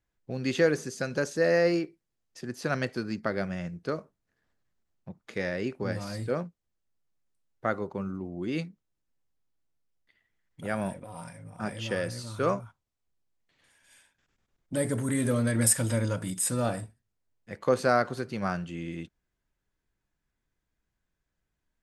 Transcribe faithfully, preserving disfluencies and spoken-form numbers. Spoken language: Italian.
undici e sessantasei euro. Seleziona metodo di pagamento. Ok, questo. Vai. Pago con lui. Andiamo vai, vai, vai, accesso. Vai, vai. Dai che pure io devo andarmi a scaldare la pizza, dai. E cosa, cosa ti mangi?